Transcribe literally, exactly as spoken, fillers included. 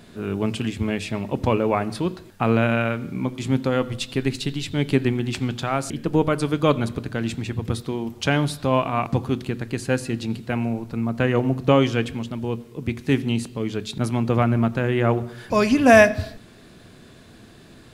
Łączyliśmy się Opole Łańcut, ale mogliśmy to robić kiedy chcieliśmy, kiedy mieliśmy czas i to było bardzo wygodne. Spotykaliśmy się po prostu często, a po krótkie takie sesje, dzięki temu ten materiał mógł dojrzeć, można było obiektywniej spojrzeć na zmontowany materiał. O ile